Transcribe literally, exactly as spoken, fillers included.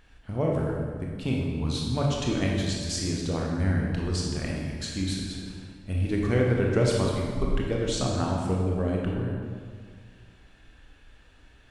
However, the king was much too anxious to see his daughter married to listen to any excuses, and he declared that a dress must be put together somehow for the bride to wear.